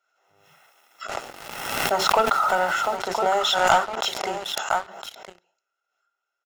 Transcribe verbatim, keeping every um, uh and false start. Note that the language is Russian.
насколько хорошо ты знаешь а четыре